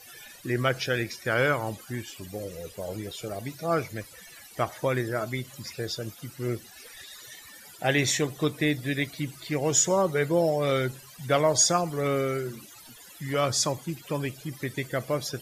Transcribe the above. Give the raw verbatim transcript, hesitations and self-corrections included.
les matchs à l'extérieur. En plus, bon, on va pas revenir sur l'arbitrage, mais parfois les arbitres qui se laissent un petit peu aller sur le côté de l'équipe qui reçoit. Mais bon, euh, dans l'ensemble, euh, tu as senti que ton équipe était capable cette